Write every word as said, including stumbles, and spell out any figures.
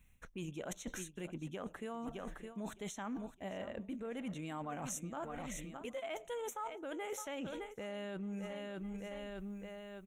Bilgi açık, sürekli bilgi akıyor, bilgi akıyor. Muhteşem, muhteşem. Ee, bir böyle bir dünya var aslında. Var aslında. Bir de enteresan böyle şey, e, e, e, e,